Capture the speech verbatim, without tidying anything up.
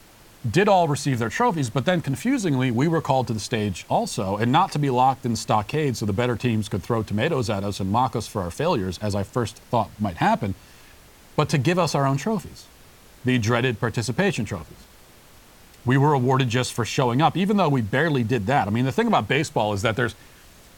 did all receive their trophies, but then confusingly, we were called to the stage also, and not to be locked in stockades so the better teams could throw tomatoes at us and mock us for our failures, as I first thought might happen, but to give us our own trophies, the dreaded participation trophies. We were awarded just for showing up, even though we barely did that. I mean, the thing about baseball is that there's